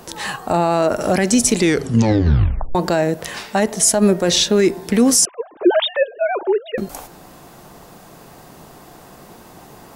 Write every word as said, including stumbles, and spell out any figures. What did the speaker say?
А родители помогают, а это самый большой плюс.